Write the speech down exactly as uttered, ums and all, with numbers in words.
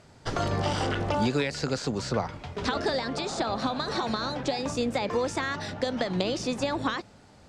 一个月吃个四五次吧。饕客两只手好忙好忙，专心在剥虾，根本没时间划。